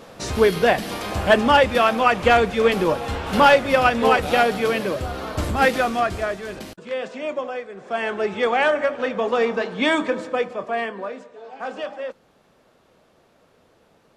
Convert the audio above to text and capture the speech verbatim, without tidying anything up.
With that, and maybe I might goad you into it. Maybe I might goad you into it. Maybe I might goad you into it. Yes, you believe in families. You arrogantly believe that you can speak for families as if they're...